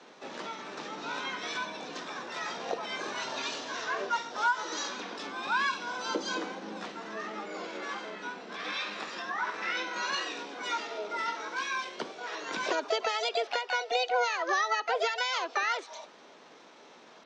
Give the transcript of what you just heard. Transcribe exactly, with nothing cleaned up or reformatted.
सबसे पहले किसका कंप्लीट हुआ? वहाँ वापस जाना है, फास्ट।